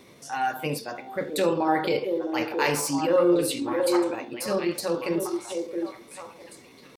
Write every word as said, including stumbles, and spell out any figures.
Uh, things about the crypto market, like I C Os, you want to talk about utility tokens.